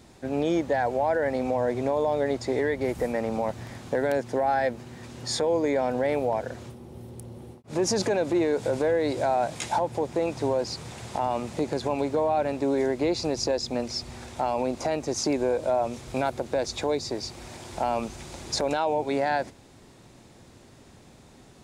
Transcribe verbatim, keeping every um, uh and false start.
need that water anymore. You no longer need to irrigate them anymore. They're going to thrive solely on rainwater. This is going to be a, a very uh, helpful thing to us um, because when we go out and do irrigation assessments, uh, we tend to see the um, not the best choices. Um, so now what we have